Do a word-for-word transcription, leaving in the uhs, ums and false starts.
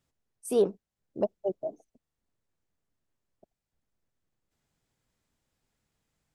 Sí, perfecto.